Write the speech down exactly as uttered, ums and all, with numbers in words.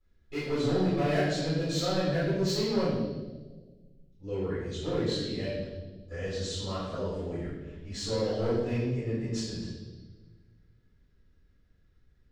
It was only by accident that Simon happened to see one. Lowering his voice, he added, "There's a smart fellow for you. He saw the whole thing in an instant."